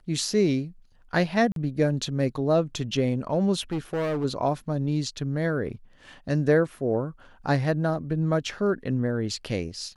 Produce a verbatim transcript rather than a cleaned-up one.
You see, I had begun to make love to Jane almost before I was off my knees to Mary, and therefore I had not been much hurt in Mary's case.